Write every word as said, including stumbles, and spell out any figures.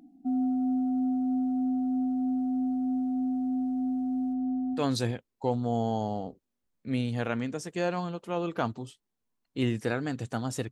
Entonces, como mis herramientas se quedaron al otro lado del campus y literalmente está más cerca